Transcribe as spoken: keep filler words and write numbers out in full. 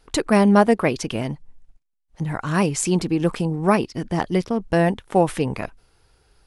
to Grandmother Great again, and her eyes seemed to be looking right at that little burnt forefinger.